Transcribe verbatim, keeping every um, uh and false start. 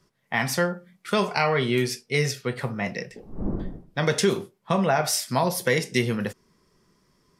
Answer: twelve hour use is recommended. Number two. Home Labs Small Space Dehumidifier.